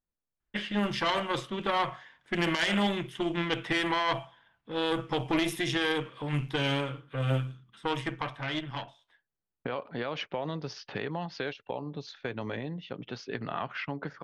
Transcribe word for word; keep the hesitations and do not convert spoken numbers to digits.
und schauen, was du da für eine Meinung zum Thema äh, populistische und äh, äh, solche Parteien hast. Ja, ja, spannendes Thema, sehr spannendes Phänomen. Ich habe mich das eben auch schon gefragt.